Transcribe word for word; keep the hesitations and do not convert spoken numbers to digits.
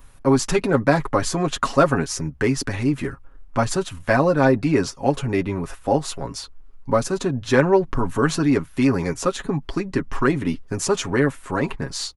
I was taken aback by so much cleverness and base behavior, by such valid ideas alternating with false ones, by such a general perversity of feeling and such complete depravity and such rare frankness.